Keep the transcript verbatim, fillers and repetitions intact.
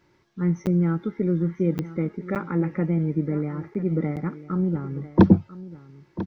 Ha insegnato filosofia ed estetica all'Accademia di Belle Arti di Brera a Milano.